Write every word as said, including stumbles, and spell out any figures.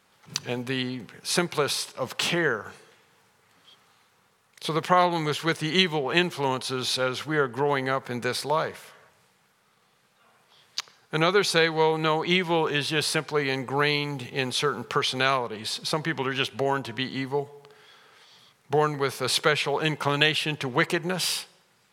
and the simplest of care. So the problem is with the evil influences as we are growing up in this life. And others say, well, no, evil is just simply ingrained in certain personalities. Some people are just born to be evil, born with a special inclination to wickedness.